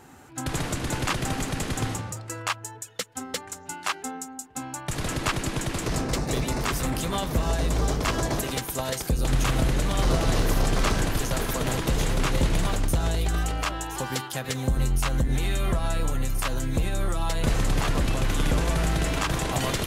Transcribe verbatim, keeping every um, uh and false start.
Baby, please don't kill my vibe. Taking flights cause I'm tryna live my life. Cause I fun out that you ain't my type. Hope you're capping you when it's telling me you're right. When it's telling me you're right.